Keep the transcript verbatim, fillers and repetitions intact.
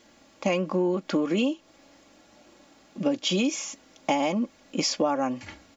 Tanguturi, Verghese and Iswaran.